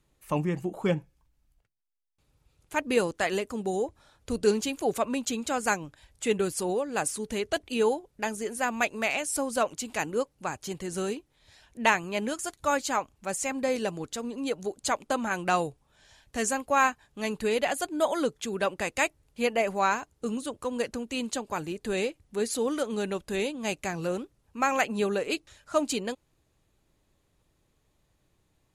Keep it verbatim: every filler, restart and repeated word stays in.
Phóng viên Vũ Khuyên. Phát biểu tại lễ công bố, Thủ tướng Chính phủ Phạm Minh Chính cho rằng chuyển đổi số là xu thế tất yếu đang diễn ra mạnh mẽ, sâu rộng trên cả nước và trên thế giới. Đảng, Nhà nước rất coi trọng và xem đây là một trong những nhiệm vụ trọng tâm hàng đầu. Thời gian qua, ngành thuế đã rất nỗ lực chủ động cải cách, hiện đại hóa, ứng dụng công nghệ thông tin trong quản lý thuế với số lượng người nộp thuế ngày càng lớn, mang lại nhiều lợi ích, không chỉ nâng